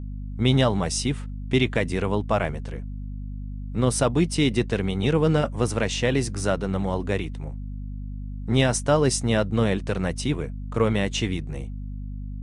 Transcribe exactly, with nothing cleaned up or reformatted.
Менял массив, перекодировал параметры. Но события детерминированно возвращались к заданному алгоритму. Не осталось ни одной альтернативы, кроме очевидной.